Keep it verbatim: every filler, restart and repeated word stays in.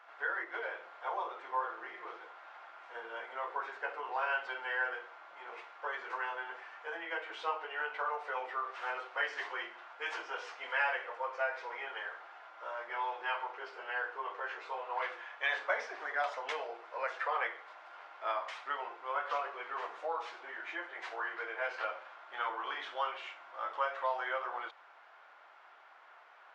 Very good. That wasn't too hard to read, was it? And, uh, you know, of course, it's got those lines in there that, you know, sprays it around in it. And then you got your sump and your internal filter. That is basically, this is a schematic of what's actually in there. Uh, got a little damper piston there, coolant pressure solenoid, and it's basically got some little electronic, uh, driven, electronically driven forks that do your shifting for you, but it has to, you know, release one uh, clutch while the other one is